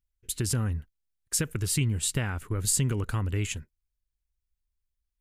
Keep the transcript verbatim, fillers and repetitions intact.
design, except for the senior staff who have single accommodation.